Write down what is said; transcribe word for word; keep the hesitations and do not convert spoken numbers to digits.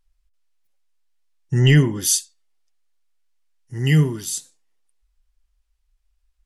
News. News.